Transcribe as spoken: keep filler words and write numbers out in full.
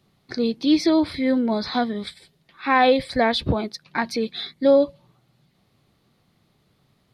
This field must have a high flash point at a low